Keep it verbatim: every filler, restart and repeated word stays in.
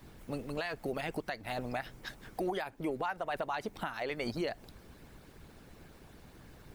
มึงมึงแลกกูไม่ให้กูแต่งแทนมึงไหมกูอยากอยู่บ้านสบายๆชิบหายเลยเนี่ยเฮีย